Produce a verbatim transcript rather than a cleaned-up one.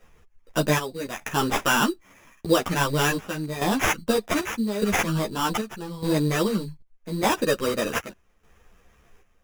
about where that comes from. What can I learn from this? But just noticing it non-judgmentally and knowing inevitably that it's going to